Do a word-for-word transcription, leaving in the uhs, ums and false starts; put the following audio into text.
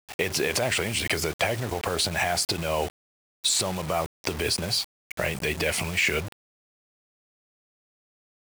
it's it's actually interesting because the technical person has to know some about the business, right? They definitely should.